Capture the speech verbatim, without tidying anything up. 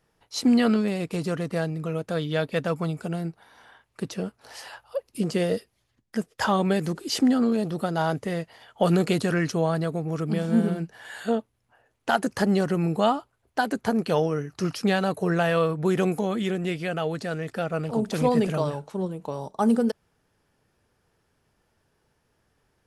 십 년 후의 계절에 대한 걸 갖다가 이야기하다 보니까는, 그쵸. 이제 그 다음에 누, 십 년 후에 누가 나한테 어느 계절을 좋아하냐고 물으면은 따뜻한 여름과 따뜻한 겨울 둘 중에 하나 골라요. 뭐 이런 거, 이런 얘기가 나오지 않을까라는 어, 걱정이 되더라고요. 그러니까요, 그러니까요. 아니, 근데